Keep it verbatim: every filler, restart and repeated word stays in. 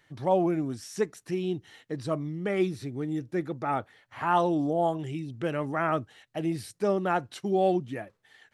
pro when he was sixteen. It's amazing when you think about how long he's been around, and he's still not too old yet.